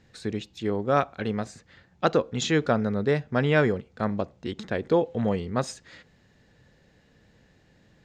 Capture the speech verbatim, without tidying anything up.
する必要があります。あとにしゅうかんなので間に合うように頑張っていきたいと思います。